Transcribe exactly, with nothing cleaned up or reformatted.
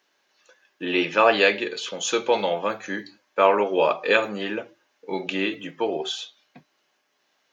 Les Variags sont cependant vaincus par le roi Eärnil au gué du Poros.